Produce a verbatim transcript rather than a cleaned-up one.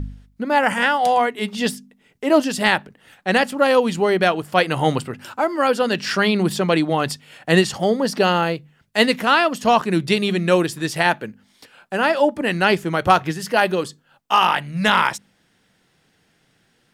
No matter how hard, it just, it'll just happen. And that's what I always worry about with fighting a homeless person. I remember I was on the train with somebody once, and this homeless guy, and the guy I was talking to didn't even notice that this happened. And I open a knife in my pocket because this guy goes, ah, nah.